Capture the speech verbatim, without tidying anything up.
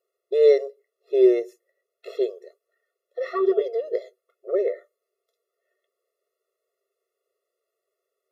in his kingdom. And how do we do that? Where?